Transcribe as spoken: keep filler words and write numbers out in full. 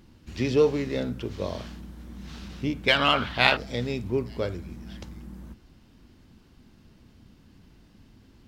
disobedient to God, he cannot have any good qualification.